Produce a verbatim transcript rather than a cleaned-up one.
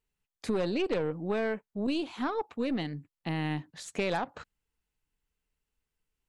to a leader where we help women uh, scale up